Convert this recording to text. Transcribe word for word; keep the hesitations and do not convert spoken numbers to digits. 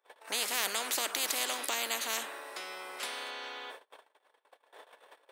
นี่ค่ะนมสดที่เทลงไปนะคะ